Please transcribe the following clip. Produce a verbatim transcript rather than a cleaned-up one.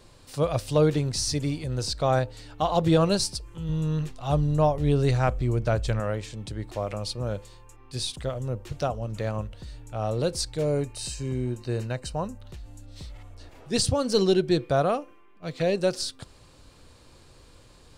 for a floating city in the sky. I'll, I'll be honest, mm, I'm not really happy with that generation, to be quite honest. I'm gonna just I'm gonna put that one down. Uh, let's go to the next one. This one's a little bit better. Okay, that's